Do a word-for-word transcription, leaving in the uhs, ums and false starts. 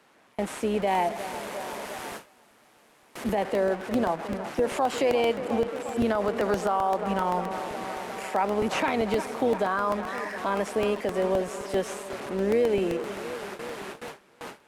and see that that they're, you know, they're frustrated with, you know, with the result, you know, probably trying to just cool down, honestly, because it was just really